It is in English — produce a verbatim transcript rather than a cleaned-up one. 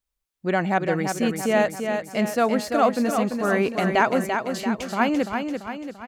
We don't have we the don't receipts have the yet. yet. And so we're and just so going to open this inquiry, inquiry, and that was, and that was to try and